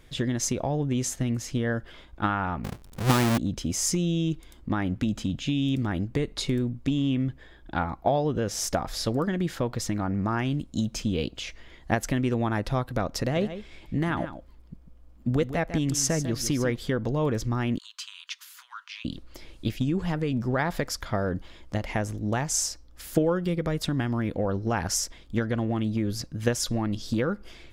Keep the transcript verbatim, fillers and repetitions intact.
So you're going to see all of these things here, um, mine E T C, mine B T G, mine bit two, Beam, uh, all of this stuff. So we're going to be focusing on mine E T H. That's going to be the one I talk about today. today. Now, now with, with that, that being, being said, said, you'll see, see right here below it is mine E T H four G. If you have a graphics card that has less four gigabytes of memory or less, you're going to want to use this one here.